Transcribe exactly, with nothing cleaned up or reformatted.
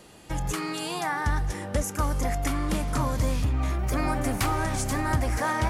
Ти ні я, без котрих ти нікуди. Ти мотивуєш, ти надихаєш.